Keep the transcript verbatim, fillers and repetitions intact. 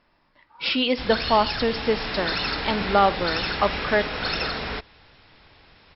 She is the foster sister and lover of Kurt.